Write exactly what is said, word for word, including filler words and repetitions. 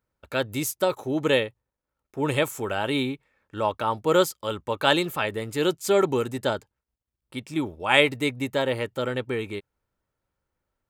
म्हाका दिसता खूब रे, पूण हे फुडारी लोकांपरस अल्पकालीन फायद्यांचेरच चड भर दितात. कितली वायट देख दिता रे हे तरणे पिळगेक.